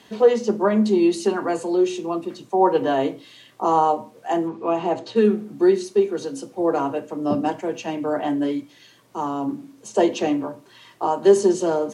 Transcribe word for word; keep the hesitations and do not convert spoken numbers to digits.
I'm pleased to bring to you Senate Resolution one fifty-four today, uh, and I have two brief speakers in support of it from the Metro Chamber and the um, State Chamber. Uh, this is a